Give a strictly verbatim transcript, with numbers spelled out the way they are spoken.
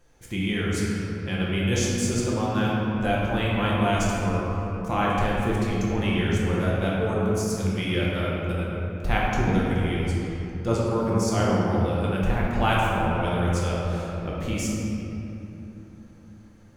fifty years. And a munition system on that, that plane might last for five, ten, fifteen, twenty years, where that, that ordnance is going to be a, a, an attack tool they're going to use. It doesn't work in the cyber world. An attack platform, whether it's a, a piece